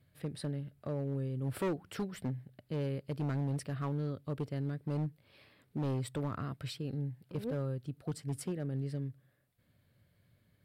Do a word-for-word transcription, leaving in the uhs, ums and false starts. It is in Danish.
halvfemserne, og øh, nogle få tusind øh, af de mange mennesker havnede op i Danmark, men med store ar på sjælen, mm. efter de brutaliteter, man ligesom